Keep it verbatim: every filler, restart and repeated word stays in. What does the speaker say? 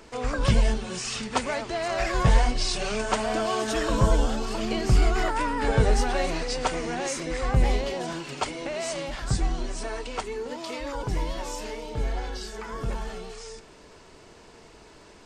Keep it right there. Action. Don't you move. It's looking good. Let's play at your fantasy. Make it look fantasy. Soon as I give you the cue, then I say action.